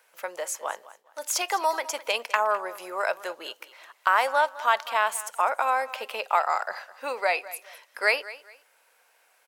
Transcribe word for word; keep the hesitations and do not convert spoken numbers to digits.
from this one. Let's take a moment to thank our reviewer of the week. I love podcasts R R K K R R, who writes, great